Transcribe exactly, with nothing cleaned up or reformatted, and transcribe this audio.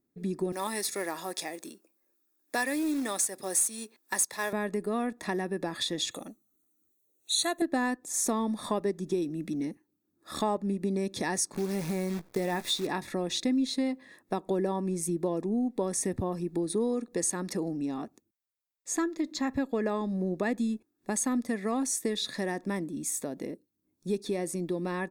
بیگناهت رو رها کردی. برای این ناسپاسی از پروردگار طلب بخشش کن. شب بعد سام خواب دیگه‌ای می‌بینه. خواب می‌بینه که از کوه هند درفشی افراشته میشه و غلامی زیبارو با سپاهی بزرگ به سمت او میاد. سمت چپ غلام موبدی و سمت راستش خردمندی ایستاده. یکی از این دو مرد